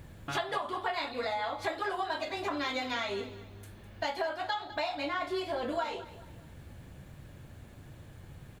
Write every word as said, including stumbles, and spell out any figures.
ฉันดูทุกแผนกอยู่แล้วฉันก็รู้ว่ามาร์เก็ตติ้งทำงานยังไงแต่เธอก็ต้องเป๊ะในหน้าที่เธอด้วย